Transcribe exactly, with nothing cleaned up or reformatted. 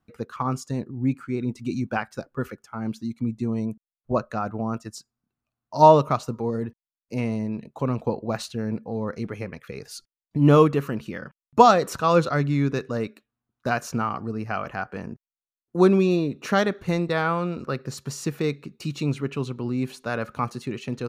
the constant recreating to get you back to that perfect time so that you can be doing what God wants. It's all across the board in quote unquote Western or Abrahamic faiths. No different here. But scholars argue that like that's not really how it happened. When we try to pin down like the specific teachings, rituals, or beliefs that have constituted Shinto